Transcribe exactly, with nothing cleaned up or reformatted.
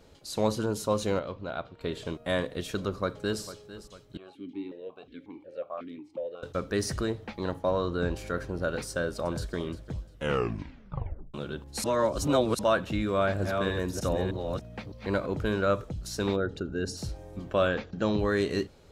So once it installs, you're going to open the application, and it should look like this. Like this, like yours would be a little bit different because I've already installed it. But basically, you're going to follow the instructions that it says on screen. And loaded. So no Spot G U I has been installed. You're going to open it up similar to this, but don't worry, it